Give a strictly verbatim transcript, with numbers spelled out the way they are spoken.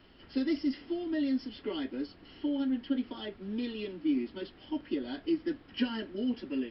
So this is four million subscribers, four hundred twenty-five million views. Most popular is the giant water balloon.